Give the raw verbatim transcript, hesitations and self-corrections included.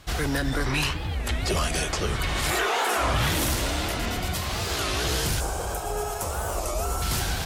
Remember me? Do I get a clue?